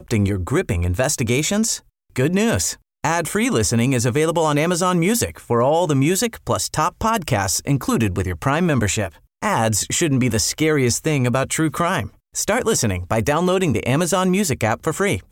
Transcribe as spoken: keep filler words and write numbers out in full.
Interrupting your gripping investigations? Good news. Ad-free listening is available on Amazon Music for all the music plus top podcasts included with your Prime membership. Ads shouldn't be the scariest thing about true crime. Start listening by downloading the Amazon Music app for free